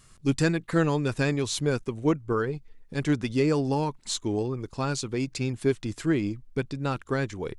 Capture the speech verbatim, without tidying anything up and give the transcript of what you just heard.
Lieutenant Colonel Nathaniel Smith of Woodbury entered the Yale Law School in the class of eighteen fifty-three but did not graduate.